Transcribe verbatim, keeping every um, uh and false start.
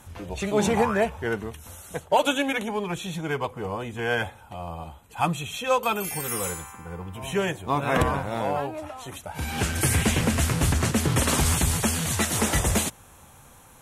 신고식 했네, 그래도. 어쩌지 미래 기분으로 시식을 해봤고요. 이제, 어, 잠시 쉬어가는 코너를 마련했습니다. 여러분 좀 쉬어야죠. 어, 다행이다. 네. 어, 쉽시다.